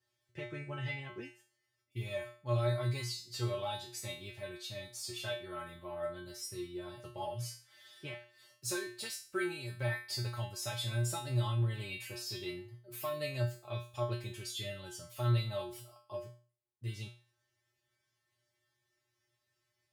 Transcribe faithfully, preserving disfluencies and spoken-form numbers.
people you want to hang out with. Yeah, well, I, I guess to a large extent you've had a chance to shape your own environment as the uh, the boss. Yeah. So just bringing it back to the conversation, and something I'm really interested in, funding of, of public interest journalism, funding of, of these